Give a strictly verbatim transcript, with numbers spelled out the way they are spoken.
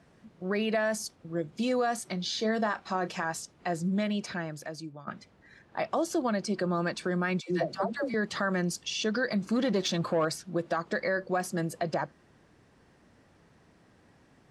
rate us, review us, and share that podcast as many times as you want. I also want to take a moment to remind you that Doctor Vera Tarman's Sugar and Food Addiction course with Doctor Eric Westman's Adapt